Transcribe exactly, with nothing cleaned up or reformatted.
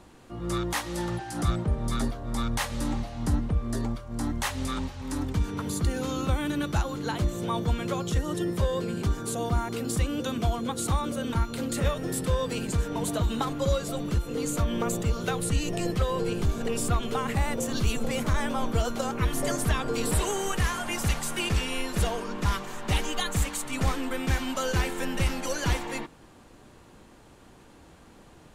I'm still learning about life. My woman brought children for me, so I can sing them all my songs and I can tell them stories. Most of my boys are with me, some are still out seeking glory, and some I had to leave behind. My brother, I'm still sorry. Soon I'll be sixty years old. My daddy got sixty-one. Remember life and then your life began.